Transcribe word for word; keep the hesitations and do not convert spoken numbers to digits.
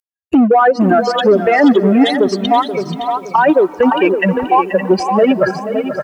Wisen us to abandon useless talking, idle thinking, and profitless labor.